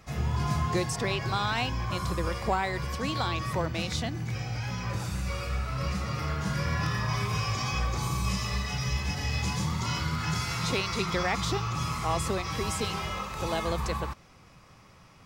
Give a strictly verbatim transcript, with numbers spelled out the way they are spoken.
Good straight line into the required three-line formation. Changing direction, also increasing the level of difficulty.